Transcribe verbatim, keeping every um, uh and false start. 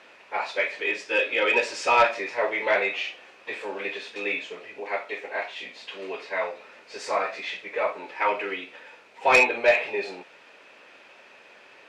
aspect of it is that, you know, in a society is how we manage different religious beliefs, when people have different attitudes towards how society should be governed. How do we find a mechanism